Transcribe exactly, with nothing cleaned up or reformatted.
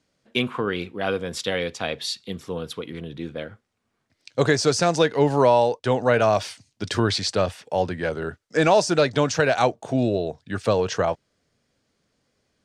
inquiry rather than stereotypes influence what you're going to do there. Okay, so it sounds like overall, don't write off the touristy stuff altogether. And also, like, don't try to out-cool your fellow travelers.